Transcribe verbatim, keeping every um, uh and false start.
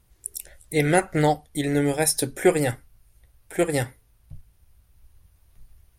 Et maintenant il ne me reste plus rien, plus rien.